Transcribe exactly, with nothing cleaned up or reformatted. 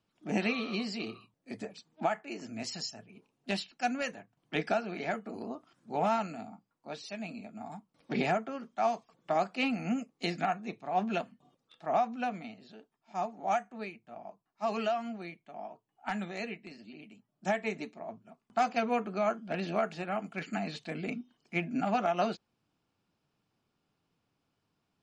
Very easy. What is necessary? Just convey that. Because we have to go on questioning, you know. We have to talk. Talking is not the problem. Problem is how, what we talk, how long we talk, and where it is leading. That is the problem. Talk about God. That is what Sri Ramakrishna is telling. It never allows